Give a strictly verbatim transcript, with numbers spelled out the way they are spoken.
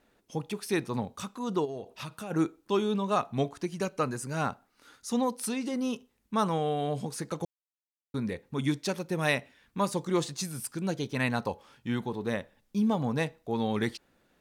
北極星との角度を測るというのが目的だったんですが、そのついでに、まあ、あのせっかく組んでもう言っちゃった手前、まあ、測量して地図作んなきゃいけないなということで、今もねこの歴史